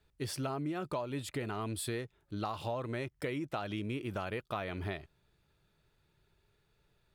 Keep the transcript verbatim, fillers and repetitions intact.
اسلامیہ college کے نام سے لاہور میں کئی تعلیمی ادارے قائم ہیں۔